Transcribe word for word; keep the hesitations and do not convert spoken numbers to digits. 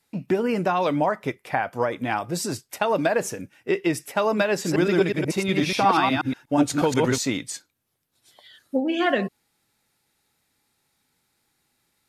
billion dollar market cap right now. This is telemedicine. Is telemedicine really going to continue to shine once COVID recedes? Well, we had a